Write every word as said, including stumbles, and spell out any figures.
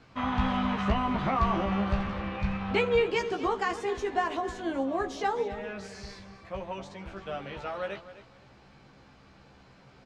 From home. Didn't you get the book I sent you about hosting an award show? Yes, co-hosting for dummies. I read it.